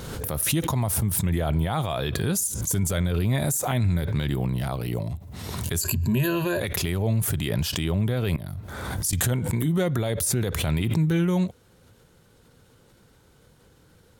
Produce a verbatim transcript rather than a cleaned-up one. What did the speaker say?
etwa vier Komma fünf Milliarden Jahre alt ist, sind seine Ringe erst hundert Millionen Jahre jung. Es gibt mehrere Erklärungen für die Entstehung der Ringe. Sie könnten Überbleibsel der Planetenbildung